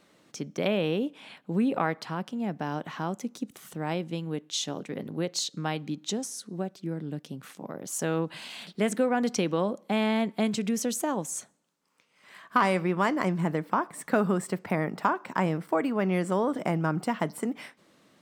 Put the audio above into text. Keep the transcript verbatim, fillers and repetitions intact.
Today, we are talking about how to keep thriving with children, which might be just what you're looking for. So let's go around the table and introduce ourselves. Hi, everyone. I'm Heather Fox, co-host of Parent Talk. I am forty-one years old and mom to Hudson.